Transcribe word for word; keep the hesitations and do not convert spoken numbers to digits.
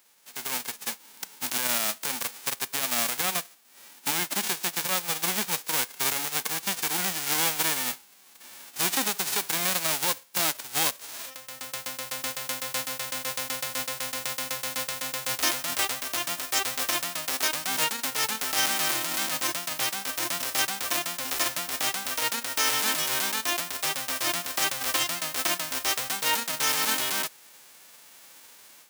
громкости для тембров фортепиано, органов. Ну и куча всяких разных других настроек, которые можно крутить и рулить в живом времени. Звучит это все примерно вот так вот.